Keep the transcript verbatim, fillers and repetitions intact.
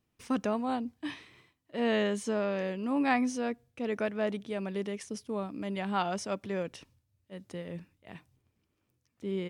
for dommeren. Øh, så øh, nogle gange så kan det godt være, at det giver mig lidt ekstra stor, men jeg har også oplevet, at øh, ja, det,